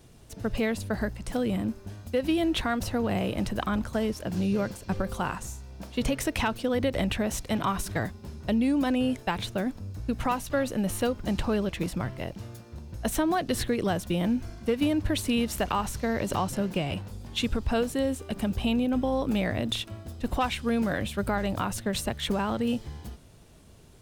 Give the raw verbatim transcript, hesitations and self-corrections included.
prepares for her cotillion, Vivian charms her way into the enclaves of New York's upper class. She takes a calculated interest in Oscar, a new money bachelor who prospers in the soap and toiletries market. A somewhat discreet lesbian, Vivian perceives that Oscar is also gay. She proposes a companionable marriage to quash rumors regarding Oscar's sexuality